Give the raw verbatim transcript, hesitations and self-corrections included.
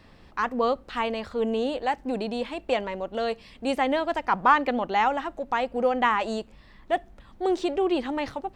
อาร์ตเวิร์กภายในคืนนี้และอยู่ดีๆให้เปลี่ยนใหม่หมดเลยดีไซเนอร์ก็จะกลับบ้านกันหมดแล้วแล้วถ้ากูไปกูโดนด่าอีกแล้วมึงคิดดูดิทำไมเขาแบบ